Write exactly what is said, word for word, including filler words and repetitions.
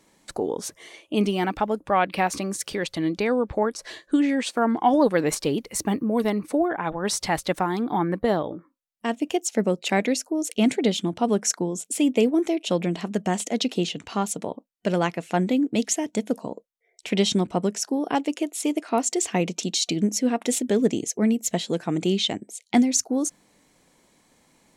schools. Indiana Public Broadcasting's Kirsten Adair reports Hoosiers from all over the state spent more than four hours testifying on the bill. Advocates for both charter schools and traditional public schools say they want their children to have the best education possible, but a lack of funding makes that difficult. Traditional public school advocates say the cost is high to teach students who have disabilities or need special accommodations, and their schools